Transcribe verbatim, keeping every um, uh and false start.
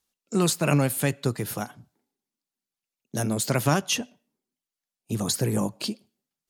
lo strano effetto che fa. La nostra faccia, i vostri occhi,